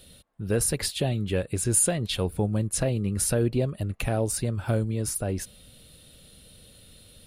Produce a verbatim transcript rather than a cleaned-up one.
This exchanger is essential for maintaining sodium and calcium homeostasis.